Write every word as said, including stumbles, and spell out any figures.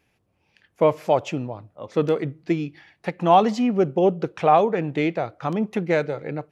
for Fortune One. Okay. So the, it, the technology with both the cloud and data coming together in a